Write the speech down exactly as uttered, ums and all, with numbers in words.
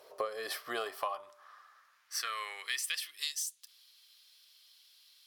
but it's really fun. So it's this it's